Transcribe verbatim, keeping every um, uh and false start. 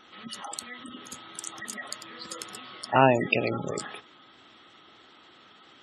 I am getting raped.